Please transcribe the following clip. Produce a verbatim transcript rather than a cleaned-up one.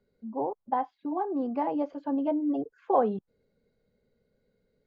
amigo da sua amiga e essa sua amiga nem foi.